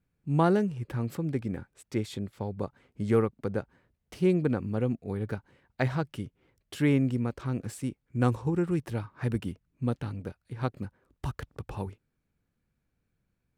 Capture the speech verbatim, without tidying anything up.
ꯃꯥꯂꯪ-ꯍꯤꯊꯥꯡꯐꯝꯗꯒꯤꯅ station ꯐꯥꯎꯕ ꯌꯧꯔꯛꯄꯗ ꯊꯦꯡꯕꯅ ꯃꯔꯝ ꯑꯣꯏꯔꯒ ꯑꯩꯍꯥꯛꯀꯤ ꯇ꯭ꯔꯦꯟꯒꯤ ꯃꯊꯥꯡ ꯑꯁꯤ ꯅꯪꯍꯧꯔꯔꯣꯏꯗ꯭ꯔꯥ ꯍꯥꯏꯕꯒꯤ ꯃꯇꯥꯡꯗ ꯑꯩꯍꯥꯛꯅ ꯄꯥꯈꯠꯄ ꯐꯥꯎꯏ ꯫